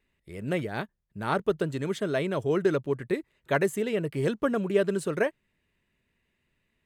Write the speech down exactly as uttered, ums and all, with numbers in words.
என்னய்யா, நாற்பத்து அஞ்சு நிமிஷம் லைன ஹோல்டுல போட்டுட்டு கடைசில எனக்கு ஹெல்ப் பண்ண முடியாதுன்னு சொல்ற?